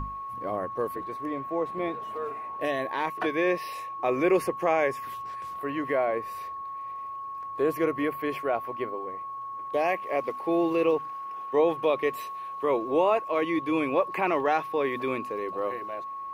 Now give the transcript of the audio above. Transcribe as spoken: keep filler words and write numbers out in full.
All right, perfect. Just reinforcement. Yes, sir. And after this, a little surprise for you guys. There's gonna be a fish raffle giveaway. Back at the cool little Grove Buckets. Bro, what are you doing? What kind of raffle are you doing today, bro? Okay, man.